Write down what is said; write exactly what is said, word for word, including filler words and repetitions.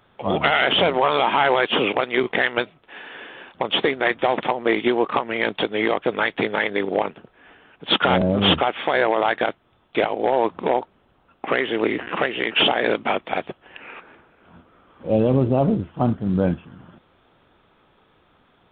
I said one of the highlights was when you came in, when Steve Nadell told me you were coming into New York in nineteen ninety-one. Scott uh, Scott Flair and I got yeah, all, all crazily crazy excited about that. Yeah, that was that was a fun convention.